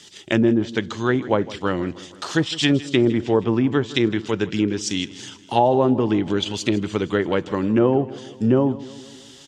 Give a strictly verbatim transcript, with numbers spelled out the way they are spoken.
And then there's the great white throne. Christians stand before, believers stand before the bema seat. All unbelievers will stand before the great white throne. No, no